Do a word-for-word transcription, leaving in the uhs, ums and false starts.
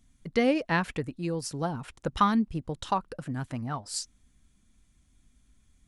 The day after the eels left, the pond people talked of nothing else.